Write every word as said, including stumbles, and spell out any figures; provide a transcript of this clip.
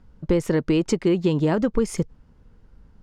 பேசுற பேச்சுக்கு எங்கேயாவது போய் செத்